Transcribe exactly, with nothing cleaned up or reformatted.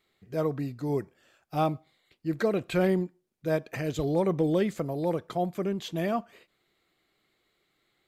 That'll be good. Um, you've got a team that has a lot of belief and a lot of confidence now.